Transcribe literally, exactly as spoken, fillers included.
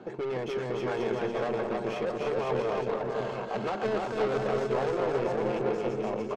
Меняющие сознание занимает различных. Однако, это основной состав.